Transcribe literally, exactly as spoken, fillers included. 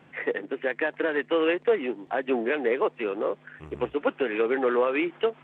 Entonces acá atrás de todo esto hay un, hay un gran negocio, ¿no? Uh-huh. Y por supuesto el gobierno lo ha visto